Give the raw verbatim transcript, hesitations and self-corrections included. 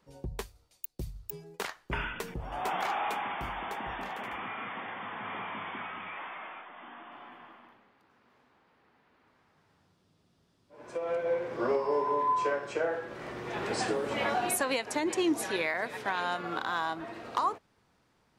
Check, check. So we have ten teams here from um, all